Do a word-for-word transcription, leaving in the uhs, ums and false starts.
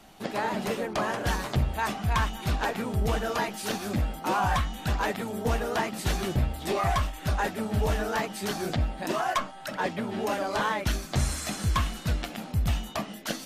Jangan marah, haha. I do what I like to do. I, I do what I like to do. Yeah, I do what I like to do. What? I do what I like.